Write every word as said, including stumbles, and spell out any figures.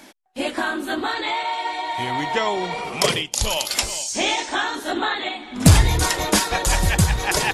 Here comes the money. Here we go. Money talk. Here comes the money. Money, money, money.